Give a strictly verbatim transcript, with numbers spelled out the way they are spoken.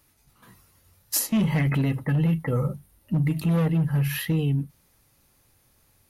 She had left a letter declaring her shame.